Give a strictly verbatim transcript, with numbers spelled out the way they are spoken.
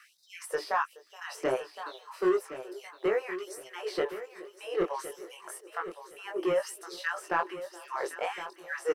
The shopping centers, food stations, they're your destination for eatable things, from museum gifts to show-stopping stores and music.